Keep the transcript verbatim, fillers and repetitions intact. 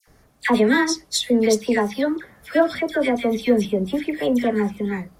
Además, su investigación fue objeto de atención científica internacional.